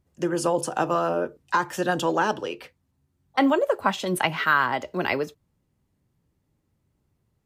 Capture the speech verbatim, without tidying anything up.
the result of a accidental lab leak. And one of the questions I had when I was